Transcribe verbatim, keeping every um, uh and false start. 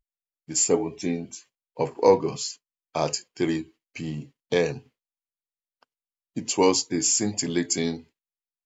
the seventeenth of August at three p m It was a scintillating